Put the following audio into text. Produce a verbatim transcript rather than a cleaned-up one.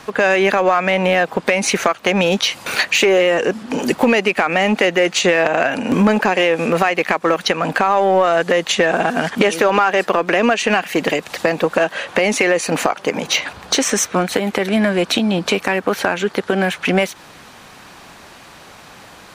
Că erau oameni cu pensii foarte mici și cu medicamente, deci mâncare, vai de capul lor ce mâncau, deci este o mare problemă și n-ar fi drept, pentru că pensiile sunt foarte mici. Ce să spun, să intervină vecinii, cei care pot să ajute până își primesc